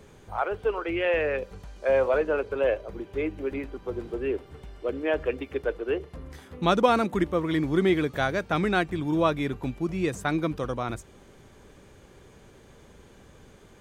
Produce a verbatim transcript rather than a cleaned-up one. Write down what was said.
அரசனுடைய வலைதளத்துல அப்படி செய்தி வெளியிட்டிருப்பது என்பது வன்மையா கண்டிக்கத்தக்கது. மதுபானம் குடிப்பவர்களின் உரிமைகளுக்காக தமிழ்நாட்டில் உருவாகி இருக்கும் புதிய சங்கம் தொடர்பான